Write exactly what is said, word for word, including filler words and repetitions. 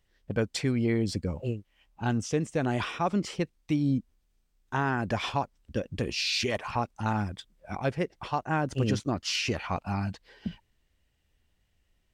about two years ago. Mm. And since then, I haven't hit the ad, the hot, the, the shit hot ad. I've hit hot ads, but mm. just not shit hot ad.